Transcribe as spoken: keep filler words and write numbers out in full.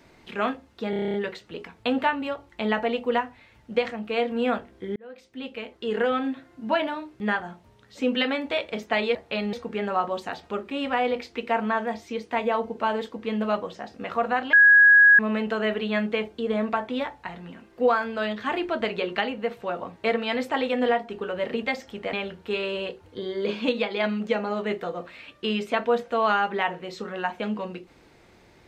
Ron quien lo explica. En cambio, en la película dejan que Hermione lo explique y Ron, bueno, nada. Simplemente está ahí en escupiendo babosas. ¿Por qué iba él a explicar nada si está ya ocupado escupiendo babosas? Mejor darle un momento de brillantez y de empatía a Hermione. Cuando en Harry Potter y el Cáliz de Fuego Hermione está leyendo el artículo de Rita Skeeter en el que le, ella le han llamado de todo y se ha puesto a hablar de su relación con Victor